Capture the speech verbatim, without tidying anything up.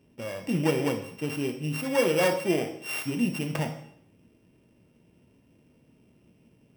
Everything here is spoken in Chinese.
的定位问题，就是你是为了要做学历监控，